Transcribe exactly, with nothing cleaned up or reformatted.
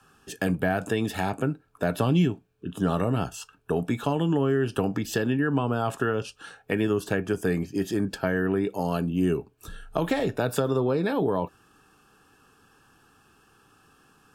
and bad things happen, that's on you. It's not on us. Don't be calling lawyers. Don't be sending your mom after us. Any of those types of things. It's entirely on you. Okay, that's out of the way now. We're all